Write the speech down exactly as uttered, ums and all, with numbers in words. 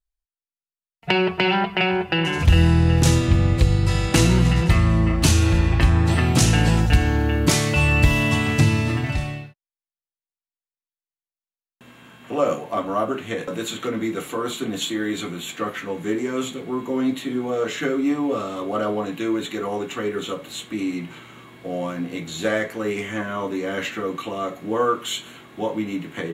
Hello, I'm Robert Hitt. This is going to be the first in a series of instructional videos that we're going to uh, show you. Uh, what I want to do is get all the traders up to speed on exactly how the Astro clock works, what we need to pay